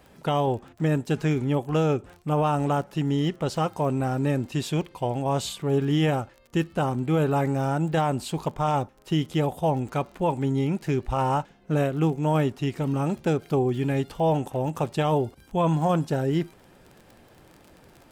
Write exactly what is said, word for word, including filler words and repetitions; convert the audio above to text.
เก้าแม้นจะถูกยกเลิกระหว่างรัฐที่มีประชากรหนาแน่นที่สุดของออสเตรเลียติดตามด้วยรายงานด้านสุขภาพที่เกี่ยวข้องกับพวกแม่หญิงถือผ้าและลูกน้อยที่กำลังเติบโตอยู่ในท้องของเขาเจ้าความห้อนใจ